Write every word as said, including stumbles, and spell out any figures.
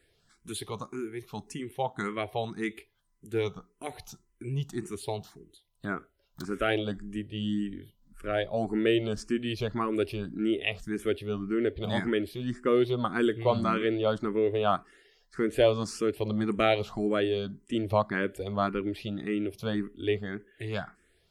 Dus ik had, weet ik van tien vakken waarvan ik de acht niet interessant vond. Ja, dus uiteindelijk die, die vrij algemene studie, zeg maar, omdat je niet echt wist wat je wilde doen, heb je een ja. algemene studie gekozen. Maar eigenlijk kwam mm. daarin juist naar voren van ja, het is gewoon hetzelfde als een soort van de middelbare school waar je tien vakken hebt en waar er misschien één of twee liggen. Ja.